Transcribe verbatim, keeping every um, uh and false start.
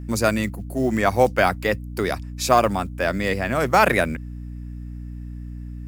semmoisia niinku kuumia hopeakettuja, charmantteja miehiä. Ne oli värjännyt